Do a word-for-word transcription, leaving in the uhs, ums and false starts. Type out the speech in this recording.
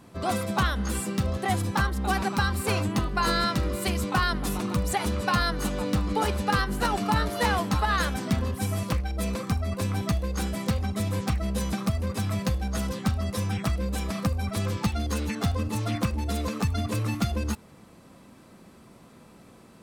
Dos pams, tres pams, quatre pams, cinc pams, sis pams, set pams, vuit pams, deu pams, deu pams.